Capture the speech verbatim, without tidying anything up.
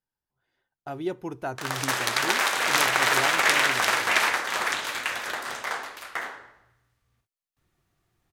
Havia portat un dit als ulls i els retirava cada vegada.